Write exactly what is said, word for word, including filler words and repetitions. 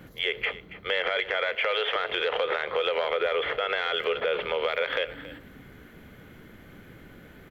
یک محور کرج‌چالوس محدود خزنکل واقع در استان البرز از مورخه